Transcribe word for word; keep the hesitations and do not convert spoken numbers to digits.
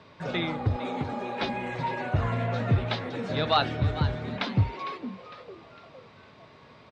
ये बात